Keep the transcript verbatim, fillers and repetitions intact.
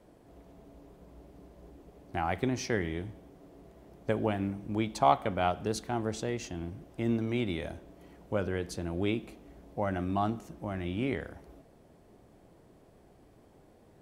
Now, I can assure you that when we talk about this conversation in the media, whether it's in a week or in a month or in a year,